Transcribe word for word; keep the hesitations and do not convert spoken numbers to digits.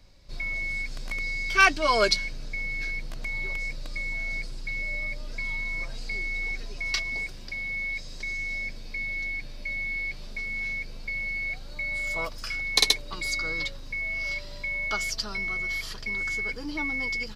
Cardboard. Fuck. I'm screwed. Bus time by the fucking looks of it. Then how am I meant to get